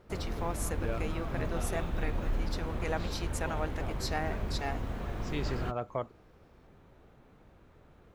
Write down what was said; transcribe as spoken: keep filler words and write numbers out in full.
Se ci fosse, perché io credo sempre, come ti dicevo, che l'amicizia una volta che c'è, c'è. Sì, sì, sono d'accordo.